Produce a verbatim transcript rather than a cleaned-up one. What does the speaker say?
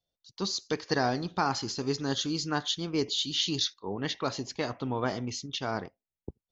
Tyto spektrální pásy se vyznačují značně větší šířkou než klasické atomové emisní čáry.